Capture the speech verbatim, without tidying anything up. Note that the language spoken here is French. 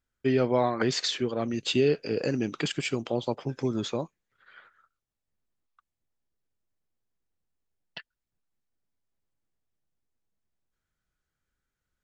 peut y avoir un risque sur l'amitié euh, elle-même. Qu'est-ce que tu en penses à propos de ça?